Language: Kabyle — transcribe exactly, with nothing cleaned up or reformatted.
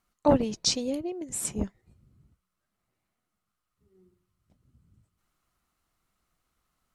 Ur yečči ara imensi.